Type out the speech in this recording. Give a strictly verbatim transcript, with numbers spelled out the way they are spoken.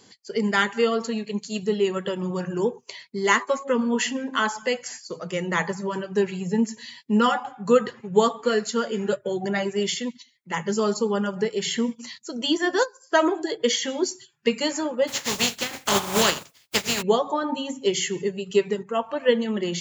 So in that way also you can keep the labor turnover low. Lack of promotion aspects. So again, that is one of the reasons. Not good work culture in the organization. That is also one of the issue. So these are the some of the issues because of which we can avoid. If we work on these issues, if we give them proper remuneration,